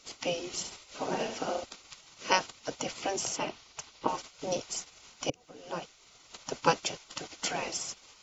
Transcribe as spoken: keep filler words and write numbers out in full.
space, however, have a different set of needs they would like the budget to address.